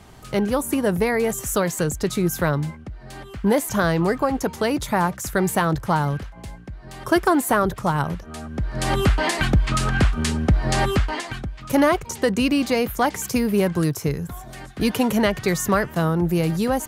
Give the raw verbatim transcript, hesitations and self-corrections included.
and you'll see the various sources to choose from. This time, we're going to play tracks from SoundCloud. Click on SoundCloud. Connect the D D J Flex two via Bluetooth. You can connect your smartphone via U S